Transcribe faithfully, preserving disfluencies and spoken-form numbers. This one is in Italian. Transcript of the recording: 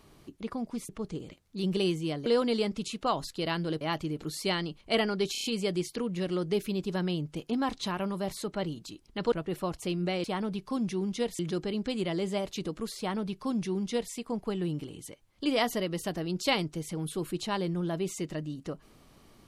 riconquista il potere. Gli inglesi al Leone li anticipò, schierando le alleati dei prussiani, erano decisi a distruggerlo definitivamente e marciarono verso Parigi. Napoleone e le proprie forze in Belgio di congiungersi per impedire all'esercito prussiano di congiungersi con quello inglese. L'idea sarebbe stata vincente se un suo ufficiale non l'avesse tradito.